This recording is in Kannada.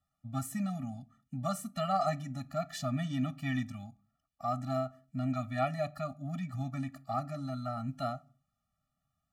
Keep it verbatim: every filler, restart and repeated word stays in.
ಬಸ್ಸಿನವರು ಬಸ್ ತಡ ಆಗಿದ್ದಕ್ಕ ಕ್ಷಮೆ ಏನೋ ಕೇಳಿದ್ರು. ಆದ್ರ ನಂಗ ವ್ಯಾಳ್ಯಾಕ ಊರಿಗೆ ಹೋಗಲಿಕ್ಕೆ ಆಗಲ್ಲಲ್ಲ ಅಂತ